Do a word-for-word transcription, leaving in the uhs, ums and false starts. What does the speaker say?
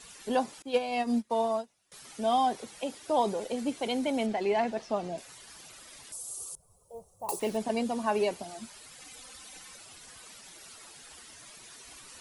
los tiempos, ¿no? Es todo, es diferente mentalidad de personas. Exacto, el pensamiento más abierto, ¿no?